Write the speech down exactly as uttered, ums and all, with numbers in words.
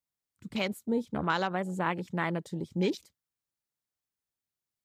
Du kennst mich, normalerweise sage ich nein, natürlich nicht.